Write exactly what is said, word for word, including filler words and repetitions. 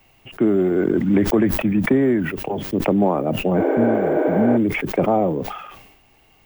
Parce que les collectivités, je pense notamment à la Pointe, et cetera,